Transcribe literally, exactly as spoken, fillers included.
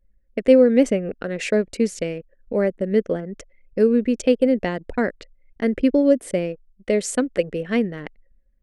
If they were missing on a Shrove Tuesday or at the Mid-Lent, it would be taken in bad part, and people would say, "There's something behind that."